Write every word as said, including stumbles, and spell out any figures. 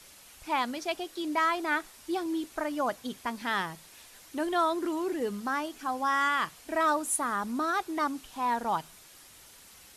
แถมไม่ใช่แค่กินได้นะยังมีประโยชน์อีกต่างหากน้องๆรู้หรือไม่คะว่าเราสามารถนำแครอท